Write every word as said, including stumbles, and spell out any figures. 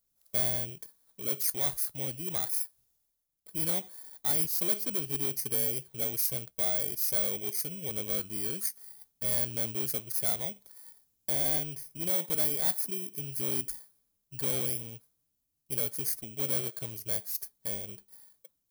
and let's watch more D M O S. You know, I selected a video today that was sent by Sarah Wilson, one of our viewers and members of the channel, and, you know, but I actually enjoyed going, you know, just whatever comes next, and